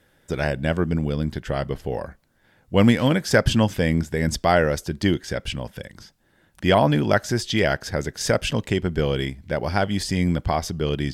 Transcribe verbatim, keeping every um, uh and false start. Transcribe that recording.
that I had never been willing to try before. When we own exceptional things, they inspire us to do exceptional things. The all-new Lexus G X has exceptional capability that will have you seeing the possibilities